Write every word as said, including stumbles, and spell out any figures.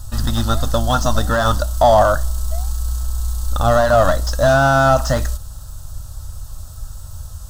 to begin with, but the ones on the ground are. Alright, alright. Uh, I'll take